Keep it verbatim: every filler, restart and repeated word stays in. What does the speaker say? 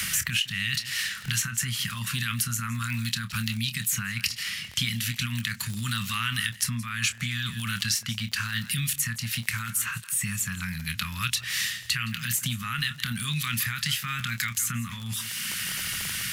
festgestellt. Und das hat sich auch wieder im Zusammenhang mit der Pandemie gezeigt. Die Entwicklung der Corona-Warn-App zum Beispiel oder des digitalen Impfzertifikats hat sehr, sehr lange gedauert. Tja, und als die Warn-App dann irgendwann fertig war, da gab es dann auch